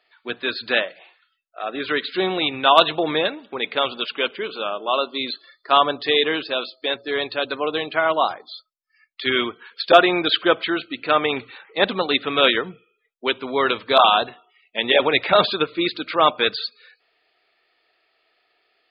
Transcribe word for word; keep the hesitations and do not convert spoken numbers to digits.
with this day. Uh, these are extremely knowledgeable men when it comes to the Scriptures. Uh, a lot of these commentators have spent their entire, devoted their entire lives to studying the Scriptures, becoming intimately familiar with the Word of God. And yet when it comes to the Feast of Trumpets,